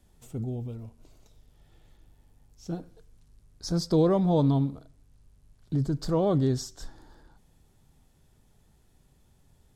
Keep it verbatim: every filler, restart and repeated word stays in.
för gåvor. Sen, sen står det om honom lite tragiskt.